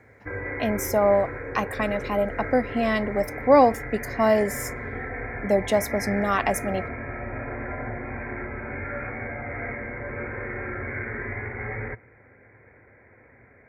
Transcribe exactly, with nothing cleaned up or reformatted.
And so I kind of had an upper hand with growth because there just was not as many.